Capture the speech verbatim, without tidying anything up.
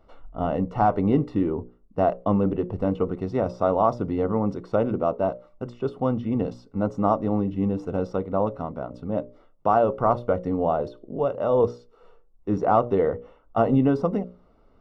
uh, and tapping into that unlimited potential. Because yeah, psilocybe, everyone's excited about that. That's just one genus, and that's not the only genus that has psychedelic compounds. So man, bioprospecting wise, what else is out there? Uh, and you know something,